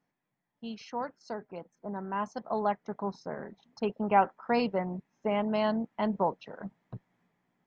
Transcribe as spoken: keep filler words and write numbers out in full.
He short-circuits in a massive electrical surge, taking out Kraven, Sandman, and Vulture.